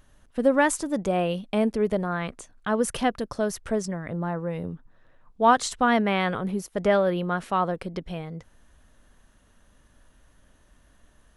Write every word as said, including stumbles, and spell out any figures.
For the rest of the day and through the night, I was kept a close prisoner in my room, watched by a man on whose fidelity my father could depend.